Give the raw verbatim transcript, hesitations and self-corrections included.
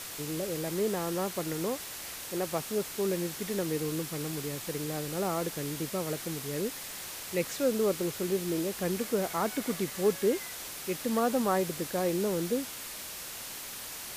இல்லை, எல்லாமே நான் தான் பண்ணணும். ஏன்னா பசங்க ஸ்கூலில் நிறுத்திட்டு நம்ம இது ஒன்றும் பண்ண முடியாது சரிங்களா. அதனால் ஆடு கண்டிப்பாக வளர்க்க முடியாது. நெக்ஸ்ட்டு வந்து ஒருத்தவங்க சொல்லியிருந்தீங்க, கன்று ஆட்டுக்குட்டி போட்டு எட்டு மாதம் ஆகிடுதுக்கா, இன்னும் வந்து